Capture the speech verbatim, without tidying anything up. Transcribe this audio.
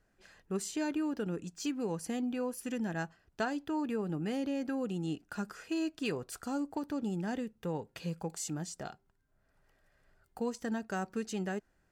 ロシア領土の一部を占領するなら、大統領の命令通りに核兵器を使うことになると警告しました。こうした中、プーチン大統領